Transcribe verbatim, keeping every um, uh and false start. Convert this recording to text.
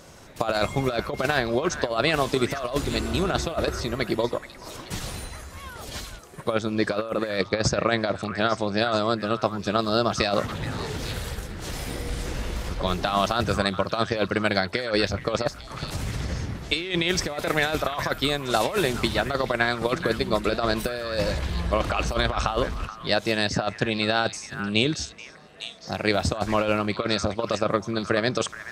para el jungla de Copenhagen Wolves. Todavía no ha utilizado la ultimate ni una sola vez, si no me equivoco. ¿Cuál es un indicador de que ese Rengar funciona? Funciona de momento, no está funcionando demasiado. Comentábamos antes de la importancia del primer ganqueo y esas cosas. Y Nils, que va a terminar el trabajo aquí en la botlane, pillando a Copenhagen Wolves. Quentin completamente con los calzones bajados. Ya tiene esa Trinidad Nils. Arriba Soaz, Morelo, Nomicon y esas botas de reducción de enfriamientos